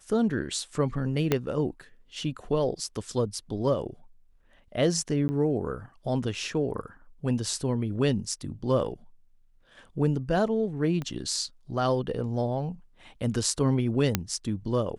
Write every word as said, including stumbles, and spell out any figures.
Thunders from her native oak, she quells the floods below, as they roar on the shore when the stormy winds do blow. When the battle rages loud and long, and the stormy winds do blow.